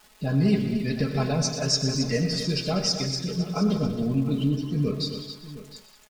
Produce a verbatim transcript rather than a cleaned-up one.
Daneben wird der Palast als Residenz für Staatsgäste und anderen hohen Besuch genutzt.